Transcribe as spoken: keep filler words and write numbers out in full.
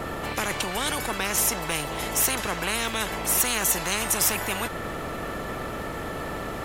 Para que o ano comece bem, sem problema, sem acidentes. Eu sei que tem muito...